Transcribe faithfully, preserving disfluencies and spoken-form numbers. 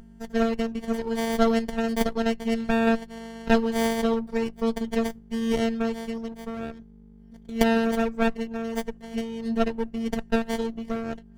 I can because it was so intense that when I came back, I was so grateful to just be in my human form. Yeah, I recognized the pain, but it would be to finally be gone.